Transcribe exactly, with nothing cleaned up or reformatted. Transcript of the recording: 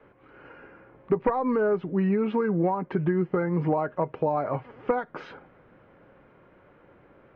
The problem is we usually want to do things like apply effects